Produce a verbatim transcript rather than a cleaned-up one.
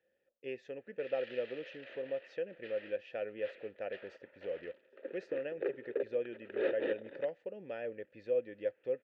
e sono qui per darvi una veloce informazione prima di lasciarvi ascoltare questo episodio. Questo non è un tipico episodio di Due Traglie al microfono, ma è un episodio di Actual